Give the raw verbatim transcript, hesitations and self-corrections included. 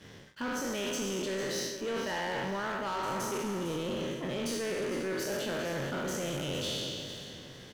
help to make teenagers feel better, more involved into the community, and integrate with the groups of children of the same age.